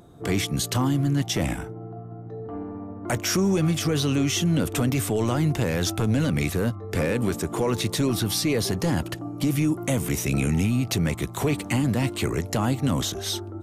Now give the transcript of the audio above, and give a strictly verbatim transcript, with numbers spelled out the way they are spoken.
Patient's time in the chair. A true image resolution of twenty-four line pairs per millimeter, paired with the quality tools of C S Adapt, give you everything you need to make a quick and accurate diagnosis.